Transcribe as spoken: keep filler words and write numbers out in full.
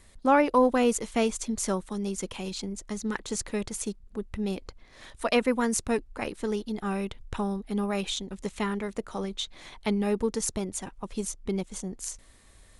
Laurie always effaced himself on these occasions as much as courtesy would permit, for everyone spoke gratefully in ode, poem, and oration of the founder of the college and noble dispenser of his beneficence.